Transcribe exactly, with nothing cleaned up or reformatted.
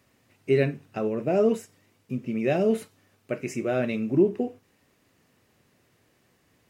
Eran abordados, intimidados, participaban en grupo